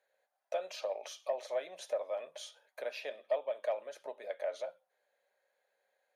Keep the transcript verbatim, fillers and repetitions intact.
Tan sols els raïms tardans, creixent al bancal més proper a casa